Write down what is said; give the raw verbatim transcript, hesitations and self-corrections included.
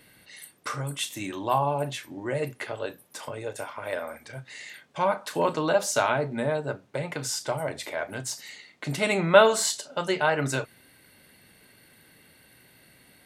Approach the large red-colored Toyota Highlander, parked toward the left side near the bank of storage cabinets containing most of the items that